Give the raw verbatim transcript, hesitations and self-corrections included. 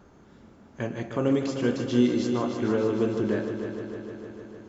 An economic strategy is not irrelevant to that.